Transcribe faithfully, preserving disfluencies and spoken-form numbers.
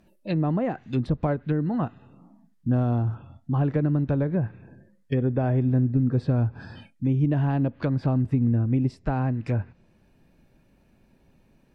And mamaya, dun sa partner mo nga, na mahal ka naman talaga. Pero dahil nandun ka sa may hinahanap kang something na may listahan ka,